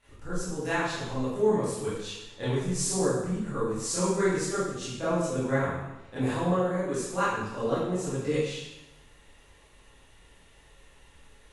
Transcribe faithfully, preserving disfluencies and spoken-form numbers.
But Percival dashed upon the foremost witch, and with his sword beat her with so great a stroke that she fell to the ground, and the helm on her head was flattened to the likeness of a dish.